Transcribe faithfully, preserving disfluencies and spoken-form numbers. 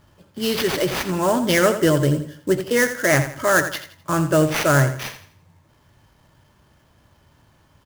uses a small, narrow building with aircraft parked on both sides.